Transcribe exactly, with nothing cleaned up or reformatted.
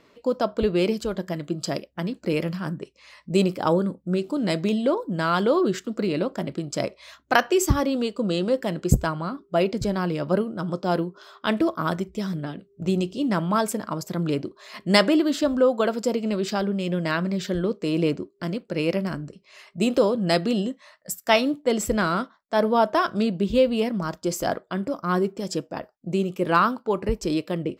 ఎక్కువ తప్పులు వేరే చోట కనిపించాయి అని ప్రేరణ అంది. దీనికి అవును, మీకు నబీల్లో, నాలో, విష్ణుప్రియలో కనిపించాయి. ప్రతిసారి మీకు మేమే కనిపిస్తామా? బయట జనాలు ఎవరు నమ్ముతారు అంటూ ఆదిత్య అన్నాడు. దీనికి నమ్మాల్సిన అవసరం లేదు. నబీల్ విషయంలో గొడవ జరిగిన విషయాలు నేను నామినేషన్లో తేలేదు అని ప్రేరణ అంది. దీంతో నబీల్ స్కైన్ తెలిసిన తరువాత మీ బిహేవియర్ మార్చేశారు అంటూ ఆదిత్య చెప్పాడు. దీనికి రాంగ్ పోర్ట్రే చేయకండి